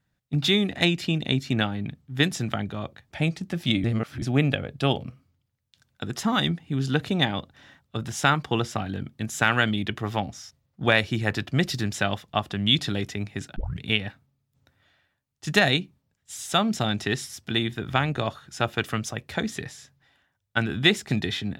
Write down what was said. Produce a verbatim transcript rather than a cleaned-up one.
In June eighteen eighty-nine, Vincent van Gogh painted the view from his window at dawn. At the time, he was looking out of the Saint Paul Asylum in Saint-Rémy-de-Provence, where he had admitted himself after mutilating his own ear. Today, some scientists believe that Van Gogh suffered from psychosis, and that this condition